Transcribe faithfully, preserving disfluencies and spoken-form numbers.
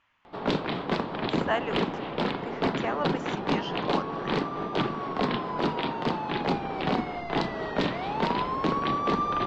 салют ты хотела бы себе животное?